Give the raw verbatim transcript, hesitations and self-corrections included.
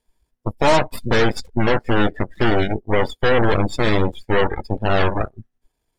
The flat-based Mercury Capri was fairly unchanged throughout its entire run.